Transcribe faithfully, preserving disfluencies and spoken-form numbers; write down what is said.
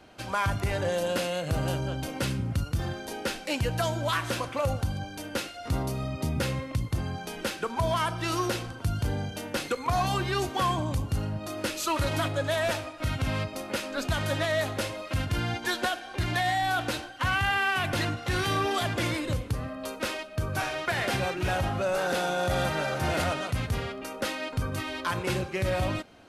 my dinner, and you don't wash my clothes. The more I do, the more you want. So there's nothing there, there's nothing there, there's nothing there that I can do. I need a bag of love. I need a girl